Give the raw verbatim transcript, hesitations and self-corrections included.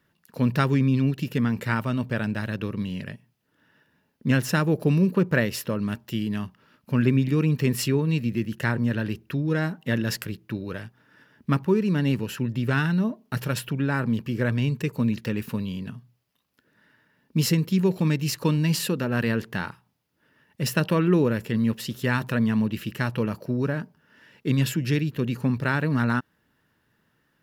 Contavo i minuti che mancavano per andare a dormire. Mi alzavo comunque presto al mattino, con le migliori intenzioni di dedicarmi alla lettura e alla scrittura, ma poi rimanevo sul divano a trastullarmi pigramente con il telefonino. Mi sentivo come disconnesso dalla realtà. È stato allora che il mio psichiatra mi ha modificato la cura e mi ha suggerito di comprare una lampada